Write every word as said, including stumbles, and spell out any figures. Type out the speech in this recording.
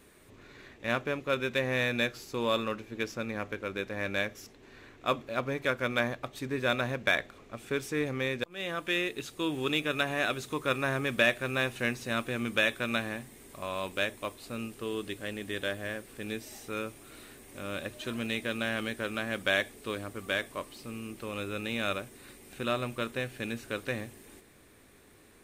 यहाँ पे हम कर देते हैं नेक्स्ट, सो ऑल नोटिफिकेशन यहाँ पे कर देते हैं नेक्स्ट। अब अब हमें क्या करना है, अब सीधे जाना है बैक। अब फिर से हमें हमें यहाँ पे इसको वो नहीं करना है, अब इसको करना है हमें बैक करना है फ्रेंड्स। यहाँ पे हमें बैक करना है और बैक ऑप्शन तो दिखाई नहीं दे रहा है, फिनिश एक्चुअल में नहीं करना है, हमें करना है बैक। तो यहाँ पे बैक ऑप्शन तो नज़र नहीं आ रहा है, फ़िलहाल हम करते हैं फिनिश करते हैं।